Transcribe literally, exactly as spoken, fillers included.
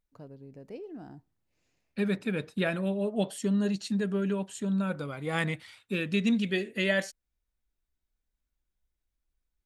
kadarıyla, değil mi? Evet, evet, yani o, o opsiyonlar içinde böyle opsiyonlar da var. Yani e, dediğim gibi eğer